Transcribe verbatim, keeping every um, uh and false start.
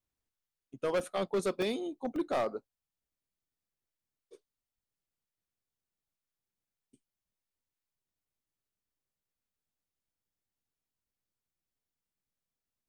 Então vai ficar uma coisa bem complicada.